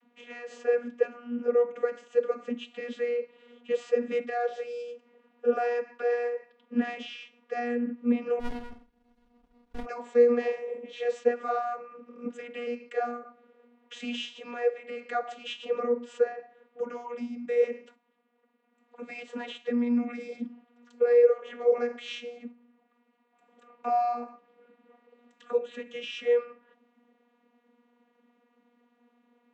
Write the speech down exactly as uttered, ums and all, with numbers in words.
že se v ten rok dva tisíce dvacet čtyři, že se vydaří lépe než ten minulý. Doufejme, že se vám videjka, příští moje videjka příštím roce budou líbit víc než ty minulý, rok, že budou lepší. A už se těším